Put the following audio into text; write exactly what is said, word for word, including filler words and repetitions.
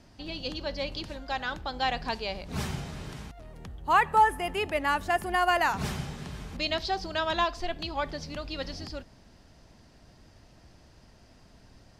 यही वजह है कि फिल्म का नाम पंगा रखा गया है। हॉट पॉज देती बेनाफ्शा सूनावाला। बेनाफ्शा सूनावाला अक्सर अपनी हॉट तस्वीरों की वजह से